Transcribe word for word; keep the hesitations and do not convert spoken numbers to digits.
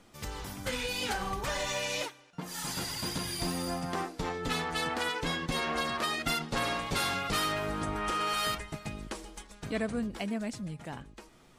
여러분 안녕하십니까?